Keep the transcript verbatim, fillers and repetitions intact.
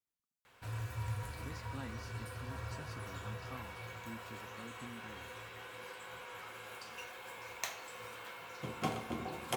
This place is inaccessible by car due to the broken bridge.